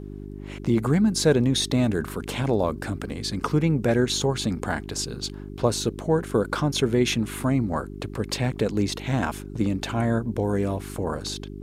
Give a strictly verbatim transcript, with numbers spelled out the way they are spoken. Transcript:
The agreement set a new standard for catalog companies, including better sourcing practices, plus support for a conservation framework to protect at least half the entire boreal forest.